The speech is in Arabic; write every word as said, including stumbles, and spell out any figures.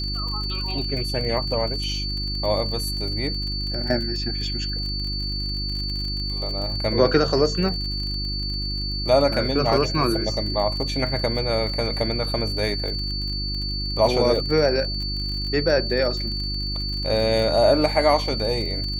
ممكن ثانية واحدة معلش أوقف بس التسجيل. تمام ماشي مفيش مشكلة. لا أنا هكمل. هو كده خلصنا؟ لا لا كملنا كده خلصنا ولا لسه؟ ما أعتقدش إن إحنا كملنا كملنا الخمس دقايق تقريبا. العشر هو دقايق بيبقى بيبقى قد إيه أصلا؟ أقل حاجة عشر دقايق يعني.